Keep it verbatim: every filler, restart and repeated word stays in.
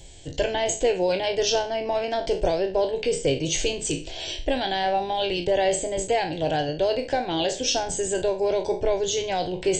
četrnaeste Vojna i državna imovina te provedba odluke Sejdić-Finci. Prema najavama lidera es en es de a Milorada Dodika, male su šanse za dogovor oko provođenja odluke